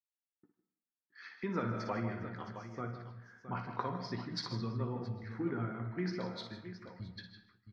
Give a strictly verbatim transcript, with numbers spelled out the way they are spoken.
In seinen zweijährigen Amtszeit machte Komp sich insbesondere um die Fuldaer Priesterausbildung verdient.